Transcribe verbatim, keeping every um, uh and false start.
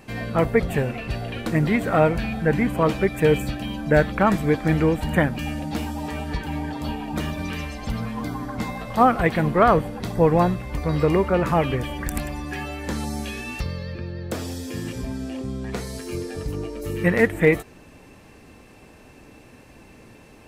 our picture, and these are the default pictures that comes with Windows ten. Or I can browse for one from the local hard disk. In it fits